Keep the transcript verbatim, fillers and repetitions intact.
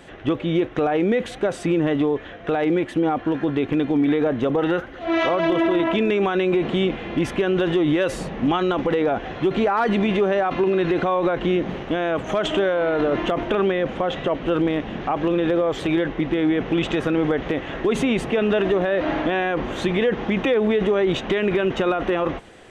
जो कि ये क्लाइमेक्स का सीन है, जो क्लाइमेक्स में आप लोग को देखने को मिलेगा ज़बरदस्त। और दोस्तों यकीन नहीं मानेंगे कि इसके अंदर जो यश मानना पड़ेगा, जो कि आज भी जो है आप लोगों ने देखा होगा कि फर्स्ट चैप्टर में फर्स्ट चैप्टर में आप लोगों ने देखा सिगरेट पीते हुए पुलिस स्टेशन में बैठते हैं, वैसे इसके अंदर जो है सिगरेट पीते हुए जो है स्टैंड गन चलाते हैं और